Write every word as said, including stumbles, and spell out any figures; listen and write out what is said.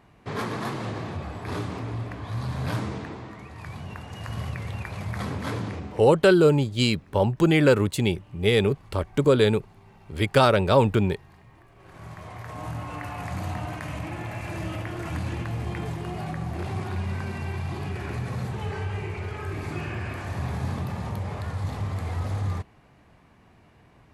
హోటల్లోని ఈ పంపు నీళ్ళ రుచిని నేను తట్టుకోలేను, వికారంగా ఉంటుంది.